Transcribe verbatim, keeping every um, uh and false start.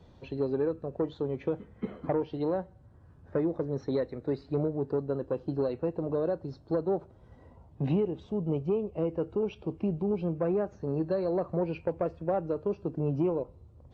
дела заберет, но кончится у него что? Хорошие дела, фаюхаз мин сайятим, то есть ему будут отданы плохие дела. И поэтому говорят, из плодов веры в судный день, а это то, что ты должен бояться, не дай Аллах, можешь попасть в ад за то, что ты не делал.